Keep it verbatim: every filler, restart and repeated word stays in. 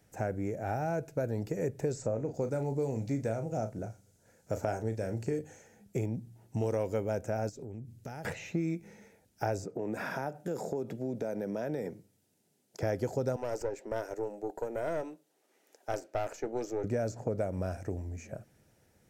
طبیعت، برای اینکه اتصال خودم رو به اون دیدم قبلا و فهمیدم که این مراقبت از اون بخشی از اون حق خود بودن منه که اگه خودم رو ازش محروم بکنم از بخش بزرگی از خودم محروم میشم.